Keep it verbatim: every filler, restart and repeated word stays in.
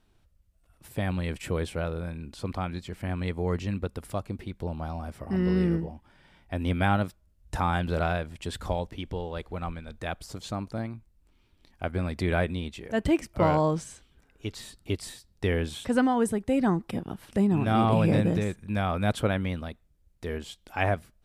family of choice rather than sometimes it's your family of origin. But the fucking people in my life are mm. unbelievable. And the amount of times that I've just called people, like when I'm in the depths of something, I've been like, dude, I need you. That takes balls. Or it's, it's, there's. Because I'm always like, they don't give a, f- they don't no, need to hear and then this. No, and that's what I mean. Like, there's, I have